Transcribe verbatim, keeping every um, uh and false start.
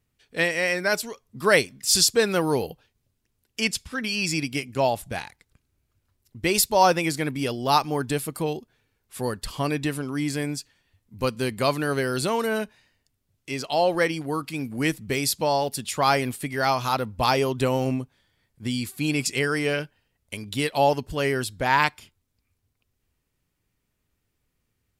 And, and that's great. Suspend the rule. It's pretty easy to get golf back. Baseball, I think, is going to be a lot more difficult for a ton of different reasons. But the governor of Arizona is already working with baseball to try and figure out how to biodome the Phoenix area and get all the players back.